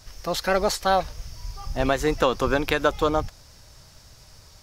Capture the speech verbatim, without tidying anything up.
Então os caras gostavam. É, mas então, eu tô vendo que é da tua natureza.